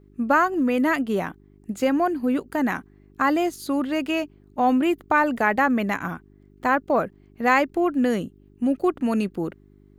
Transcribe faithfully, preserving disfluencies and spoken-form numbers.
ᱵᱟᱝ ᱢᱮᱱᱟᱜ ᱜᱮᱭᱟ ᱡᱮᱢᱚᱱ ᱦᱩᱭᱩᱜ ᱠᱟᱱᱟ ᱟᱞᱮ ᱥᱩᱨ ᱨᱮᱜᱮ ᱚᱢᱨᱤᱛ ᱯᱟᱞ ᱜᱟᱰᱟ ᱢᱮᱱᱟᱜᱼᱟ ᱛᱟᱨᱯᱚᱨ ᱨᱟᱭᱯᱩᱨ ᱱᱟᱹᱭ ᱢᱩᱠᱩᱴᱢᱚᱱᱤᱯᱩᱨ᱾